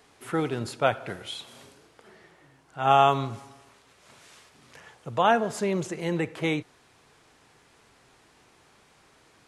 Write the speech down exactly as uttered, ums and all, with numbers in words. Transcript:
fruit inspectors. Um, the Bible seems to indicate